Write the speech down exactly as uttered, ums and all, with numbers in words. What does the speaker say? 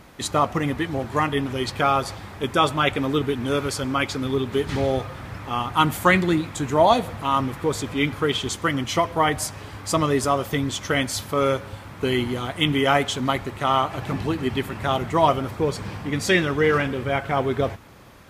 You start putting a bit more grunt into these cars, it does make them a little bit nervous and makes them a little bit more uh, unfriendly to drive. Um, of course, if you increase your spring and shock rates, some of these other things transfer the uh, N V H and make the car a completely different car to drive. And of course, you can see in the rear end of our car we've got